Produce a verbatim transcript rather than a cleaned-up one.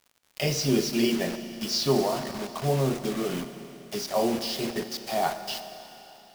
As he was leaving, he saw in the corner of the room his old shepherd's pouch.